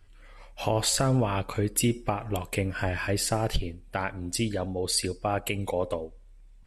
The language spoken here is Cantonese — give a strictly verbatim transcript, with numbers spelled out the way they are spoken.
學生話佢知伯樂徑係喺沙田，但唔知有冇小巴經嗰度